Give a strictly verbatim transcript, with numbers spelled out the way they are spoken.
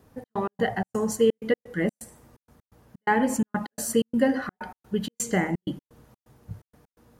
called the Associated Press, there is not a single hut which is standing.